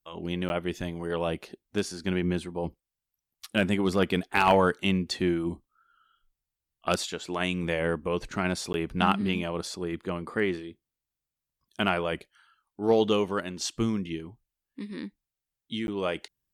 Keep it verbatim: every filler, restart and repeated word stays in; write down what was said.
we knew everything. We were like, this is going to be miserable. And I think it was like an hour into us just laying there, both trying to sleep, not mm-hmm. being able to sleep, going crazy. And I like rolled over and spooned you. Mm-hmm. You like